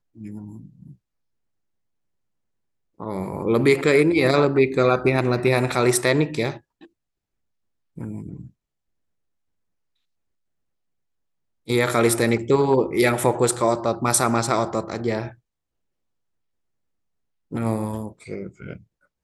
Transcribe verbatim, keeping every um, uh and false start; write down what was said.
Hmm. Oh, lebih ke ini ya, lebih ke latihan-latihan kalistenik ya. Hmm. Iya, kalistenik tuh yang fokus ke otot, masa-masa otot aja. Oh, oke, oke.